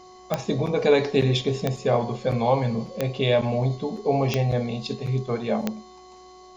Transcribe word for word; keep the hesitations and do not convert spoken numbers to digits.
A segunda característica essencial do fenômeno é que é muito homogeneamente territorial.